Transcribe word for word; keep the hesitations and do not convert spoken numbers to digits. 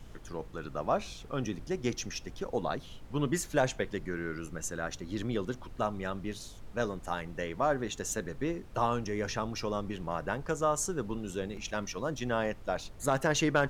tropları da var. Öncelikle geçmişteki olay. Bunu biz flashback'le görüyoruz mesela. İşte yirmi yıldır kutlanmayan bir Valentine Day var ve işte sebebi daha önce yaşanmış olan bir maden kazası ve bunun üzerine işlenmiş olan cinayetler. Zaten şeyi ben